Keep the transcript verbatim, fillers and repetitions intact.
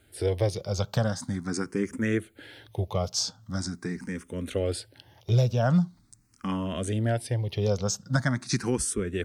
ez a keresztnév vezetéknév, kukac vezetéknév controls legyen az e-mail cím, úgyhogy ez lesz. Nekem egy kicsit hosszú egyébként